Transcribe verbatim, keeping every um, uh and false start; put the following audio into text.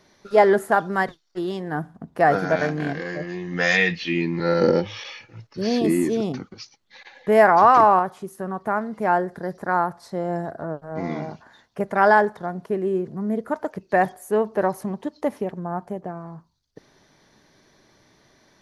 Yellow Submarine, ok, ti verrà in mente. Eh, Imagine, eh, Sì, sì, sì, tutte queste, tutte, però ci sono tante altre tracce, mm, eh, che tra l'altro anche lì, non mi ricordo che pezzo, però sono tutte firmate da